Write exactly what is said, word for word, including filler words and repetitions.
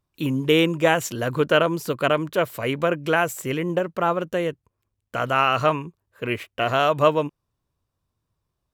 Indane gas लघुतरं सुकरं च fibre glass cylinder प्रावर्तयत्, तदा अहं हृष्टः अभवम्।